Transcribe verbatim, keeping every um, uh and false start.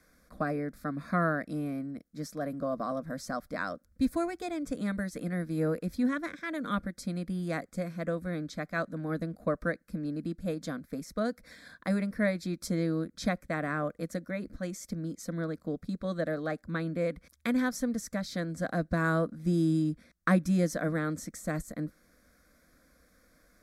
acquired from her in just letting go of all of her self-doubt. Before we get into Amber's interview, if you haven't had an opportunity yet to head over and check out the More Than Corporate community page on Facebook, I would encourage you to check that out. It's a great place to meet some really cool people that are like-minded and have some discussions about the ideas around success and